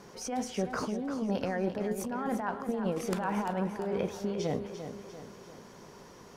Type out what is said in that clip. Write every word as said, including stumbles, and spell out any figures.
Yes, you're cleaning the area, but it's not about cleaning, it's about having good adhesion.